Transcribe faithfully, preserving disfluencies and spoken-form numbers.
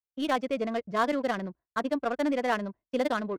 ഈ രാജ്യത്തെ ജനങ്ങൾ ജാഗരൂകരാണെന്നും അധികം പ്രവർത്തനനിരതരാണെന്നും ചിലത് കാണുമ്പോൾ